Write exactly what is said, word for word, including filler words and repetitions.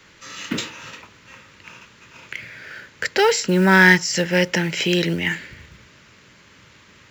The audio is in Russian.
кто снимается в этом фильме